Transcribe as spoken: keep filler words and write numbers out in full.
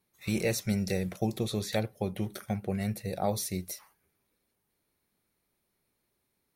wie es mit der Bruttosozialprodukt-Komponente aussieht.